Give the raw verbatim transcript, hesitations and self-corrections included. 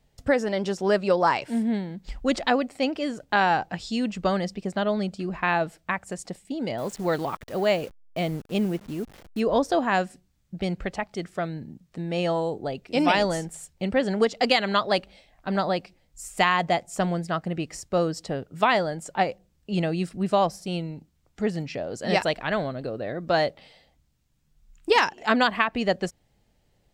prison and just live your life. Mm-hmm. Which I would think is uh, a huge bonus, because not only do you have access to females who are locked away and in with you, you also have been protected from the male like Inmates. violence in prison, which again, I'm not like, I'm not like sad that someone's not going to be exposed to violence. I, you know, you've, we've all seen prison shows and yeah. it's like, I don't want to go there, but yeah, I'm not happy that this